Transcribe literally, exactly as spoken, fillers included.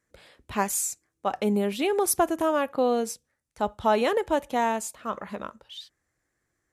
پس با انرژی مثبت تمرکز تا پایان پادکست همراه من باش.